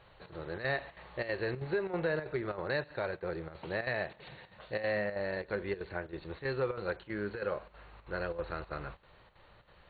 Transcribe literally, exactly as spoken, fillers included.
ですのでね、えー、全然問題なく今もね、使われておりますね。えー、これ ビーエルさんじゅういち の製造番号がきゅうゼロななごさんさんなな。